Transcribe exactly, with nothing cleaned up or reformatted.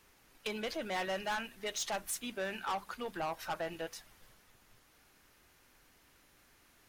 In Mittelmeerländern wird statt Zwiebeln auch Knoblauch verwendet.